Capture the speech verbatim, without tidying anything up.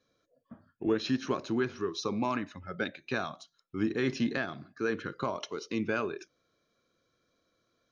When she tried to withdraw some money from her bank account, the A T M claimed her card was invalid.